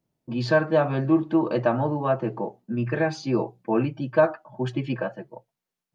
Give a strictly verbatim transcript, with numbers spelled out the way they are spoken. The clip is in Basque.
Gizartea beldurtu eta modu bateko migrazio politikak justifikatzeko.